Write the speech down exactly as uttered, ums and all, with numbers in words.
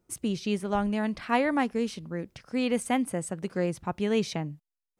species along their entire migration route to create a census of the gray's population.